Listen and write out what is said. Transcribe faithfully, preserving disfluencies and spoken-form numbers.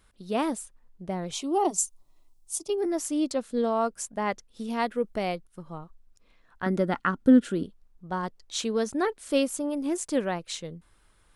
Yes, there she was, sitting on a seat of logs that he had repaired for her, under the apple tree, but she was not facing in his direction.